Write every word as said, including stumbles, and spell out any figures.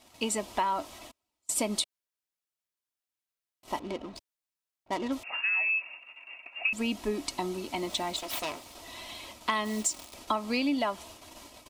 is about centering that little, that little reboot and re-energize yourself. And I really love